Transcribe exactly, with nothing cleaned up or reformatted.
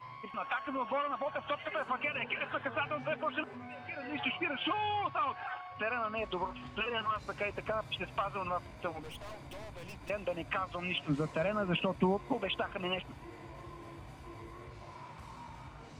Na ataque no bola, na volta só para Fagueira, aqui é fracassado, não tem força, isto espira, chuta! Терена не е добро състояние, но аз така и така ще спазвам на ден да не казвам нищо за терена, защото обещаха ми нещо.